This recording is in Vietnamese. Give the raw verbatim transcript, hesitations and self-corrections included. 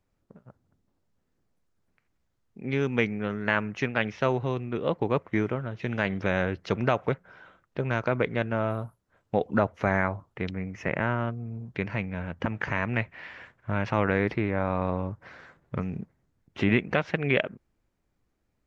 Như mình làm chuyên ngành sâu hơn nữa của cấp cứu đó là chuyên ngành về chống độc ấy, tức là các bệnh nhân ờ, ngộ độc vào thì mình sẽ tiến hành ờ, thăm khám này. À, sau đấy thì ờ, ừm, chỉ định các xét nghiệm